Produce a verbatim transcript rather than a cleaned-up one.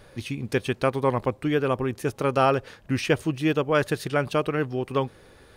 Intercettato da una pattuglia della polizia stradale, riuscì a fuggire dopo essersi lanciato nel vuoto da un